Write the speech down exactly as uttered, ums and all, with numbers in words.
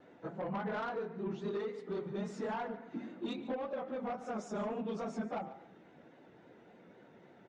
reforma agrária, dos direitos previdenciários e contra a privatização dos assentamentos.